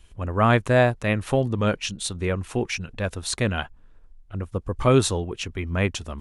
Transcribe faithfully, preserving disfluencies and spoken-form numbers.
When arrived there, they informed the merchants of the unfortunate death of Skinner, and of the proposal which had been made to them.